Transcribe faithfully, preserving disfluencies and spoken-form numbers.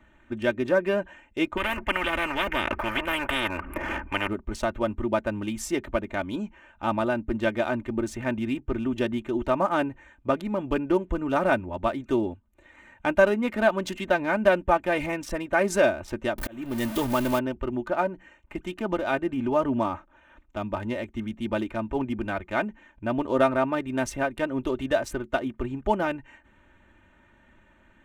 Jaga-jaga ekoran penularan wabak COVID sembilan belas. Menurut Persatuan Perubatan Malaysia kepada kami, amalan penjagaan kebersihan diri perlu jadi keutamaan bagi membendung penularan wabak itu. Antaranya kerap mencuci tangan dan pakai hand sanitizer setiap kali menyentuh mana-mana permukaan ketika berada di luar rumah. Tambahnya, aktiviti balik kampung dibenarkan, namun orang ramai dinasihatkan untuk tidak sertai perhimpunan